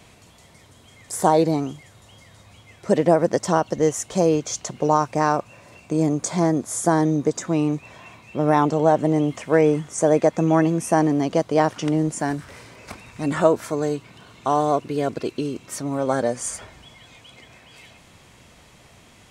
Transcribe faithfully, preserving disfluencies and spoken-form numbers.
siding, put it over the top of this cage to block out the intense sun between around eleven and three. So they get the morning sun and they get the afternoon sun. And hopefully I'll be able to eat some more lettuce.